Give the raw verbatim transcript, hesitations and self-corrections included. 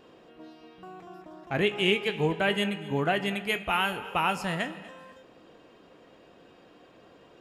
अरे एक घोड़ा जिन घोड़ा जिनके पास पास है